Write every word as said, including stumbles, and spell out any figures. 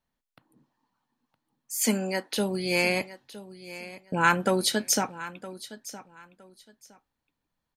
成日做嘢，懶到出汁